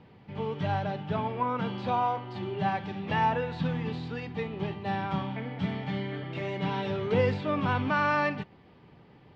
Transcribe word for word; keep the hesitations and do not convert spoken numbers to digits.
People that I don't want to talk to, like it matters who you're sleeping with now. Can I erase from my mind